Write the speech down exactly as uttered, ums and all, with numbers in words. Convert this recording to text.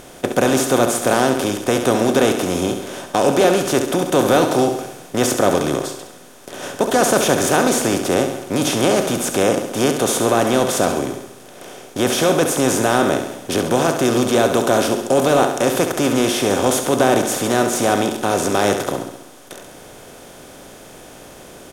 prelistovať stránky tejto múdrej knihy a objavíte túto veľkú nespravodlivosť. Pokiaľ sa však zamyslíte, nič neetické tieto slová neobsahujú. Je všeobecne známe, že bohatí ľudia dokážu oveľa efektívnejšie hospodáriť s financiami a s majetkom.